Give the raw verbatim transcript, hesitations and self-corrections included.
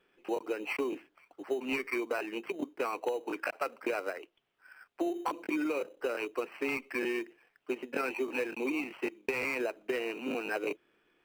pour grande chose. Il faut mieux que vous baillez un petit bout de temps encore pour être capable de travailler. Pour un pilote, je pense que le président Jovenel Moïse, c'est bien la bien monde avec